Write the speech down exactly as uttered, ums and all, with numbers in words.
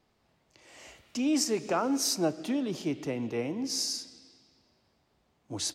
Diese ganz natürliche Tendenz muss